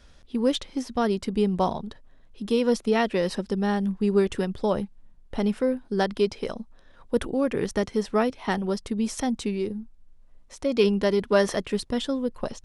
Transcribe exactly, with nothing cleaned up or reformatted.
He wished his body to be embalmed. He gave us the address of the man we were to employ, Pennifer, Ludgate Hill, with orders that his right hand was to be sent to you, stating that it was at your special request